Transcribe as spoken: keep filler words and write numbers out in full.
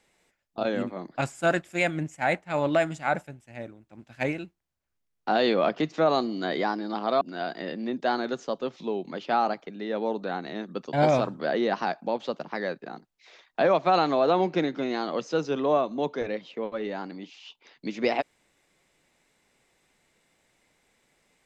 ايوه دي فاهم. اثرت فيا من ساعتها والله، مش عارف انساها له، انت متخيل؟ ايوه اكيد فعلا، يعني نهار ان انت يعني لسه طفل، ومشاعرك اللي هي برضه يعني ايه بتتاثر اه. باي حاجه، بابسط الحاجات يعني. ايوه فعلا، هو ده ممكن يكون يعني استاذ اللي هو مكره شويه، يعني مش مش بيحب